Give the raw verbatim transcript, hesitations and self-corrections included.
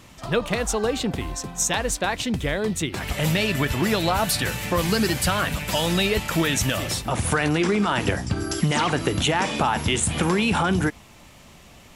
No cancellation fees, satisfaction guaranteed. And made with real lobster for a limited time, only at Quiznos. A friendly reminder, now that the jackpot is three hundred